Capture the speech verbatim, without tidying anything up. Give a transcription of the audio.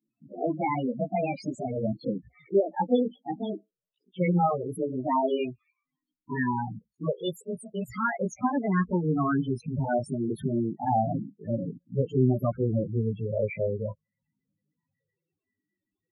a value. That's I actually said it too. Yeah, I think I think journal is a value. Um, well, it's it's it's hard. It's kind of an apple and oranges comparison between uh, uh, the email copy that we would do.